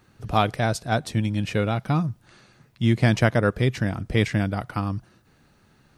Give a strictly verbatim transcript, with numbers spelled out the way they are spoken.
the podcast at tuning in show dot com. You can check out our Patreon, patreon dot com